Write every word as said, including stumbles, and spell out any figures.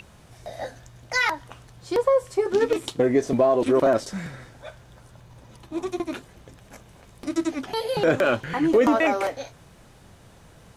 She just has two boobies. Better get some bottles real fast. What do you think?